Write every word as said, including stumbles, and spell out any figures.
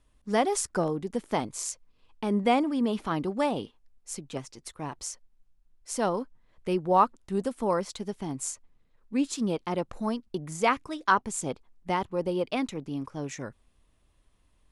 "Let us go to the fence, and then we may find a way," suggested Scraps. So they walked through the forest to the fence, reaching it at a point exactly opposite that where they had entered the enclosure.